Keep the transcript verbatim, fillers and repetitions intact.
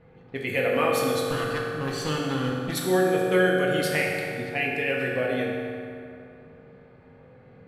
If he hit a mouse in his pocket. My son, uh, he scored in the third, but he's Hank. He's Hank to everybody, and